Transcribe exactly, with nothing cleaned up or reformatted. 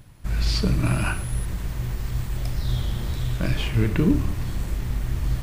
Sana. As you do.